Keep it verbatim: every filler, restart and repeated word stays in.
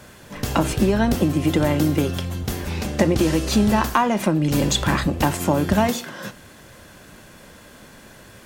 auf ihrem individuellen Weg, damit ihre Kinder alle Familiensprachen erfolgreich